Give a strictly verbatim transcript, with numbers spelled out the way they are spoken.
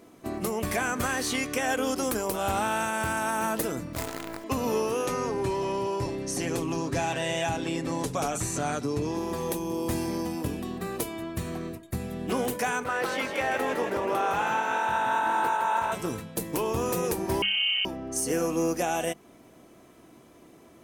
Nunca mais te quero do meu lado. uh, uh, uh. Seu lugar é ali no passado. Nunca mais te quero do meu lado. uh, uh. Seu lugar é